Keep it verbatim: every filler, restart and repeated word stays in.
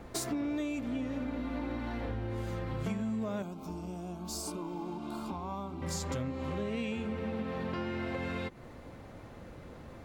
Need you, you are there so constantly.